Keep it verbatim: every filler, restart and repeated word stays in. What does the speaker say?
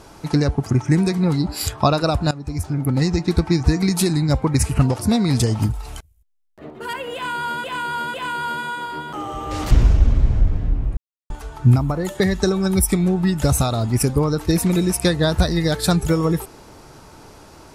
के लिए आपको पूरी फिल्म देखनी होगी। और अगर आपने अभी तक इस फिल्म को नहीं देखी तो प्लीज़ देख लीजिए, लिंक आपको डिस्क्रिप्शन बॉक्स में मिल जाएगी। नंबर एक पे है तेलुगु लैंग्वेज की मूवी दशहरा, जिसे दो हज़ार तेईस में रिलीज किया गया था। एक एक्शन थ्रिलर वाली